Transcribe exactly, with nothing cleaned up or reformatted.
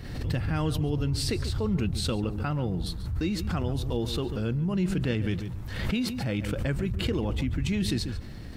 to house more than six hundred solar panels. These panels also earn money for David. He's paid for every kilowatt he produces,